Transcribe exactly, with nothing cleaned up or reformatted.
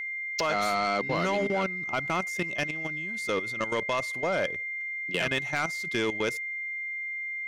But uh, well, no I mean, one, I'm not seeing anyone use those in a robust way. Yeah. And it has to do with